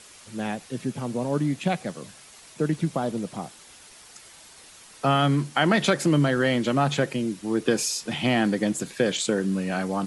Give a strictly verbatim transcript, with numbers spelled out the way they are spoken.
Matt, if your Tom's on, or do you check ever? thirty-two five in the pot. Um, I might check some of my range. I'm not checking with this hand against a fish, certainly. I want